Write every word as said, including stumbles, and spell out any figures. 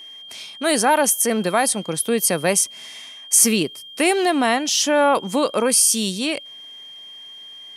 Ну і зараз цим девайсом користується весь світ. Тим не менш, в Росії